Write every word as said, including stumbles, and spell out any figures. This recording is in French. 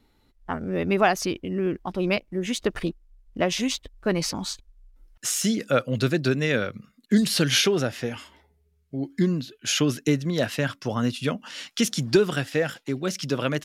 Euh, mais voilà, c'est le, entre guillemets, le juste prix, la juste connaissance. Si euh, on devait donner euh, une seule chose à faire, ou une chose et demie à faire pour un étudiant, qu'est-ce qu'il devrait faire et où est-ce qu'il devrait mettre